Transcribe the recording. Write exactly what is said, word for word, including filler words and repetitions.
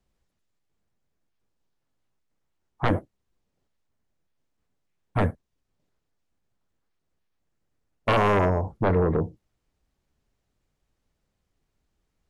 はい。はい。ああ、なるほど。